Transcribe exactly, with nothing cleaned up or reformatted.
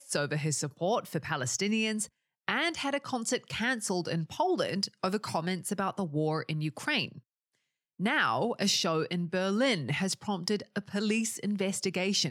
over his support for Palestinians and had a concert cancelled in Poland over comments about the war in Ukraine. Now, a show in Berlin has prompted a police investigation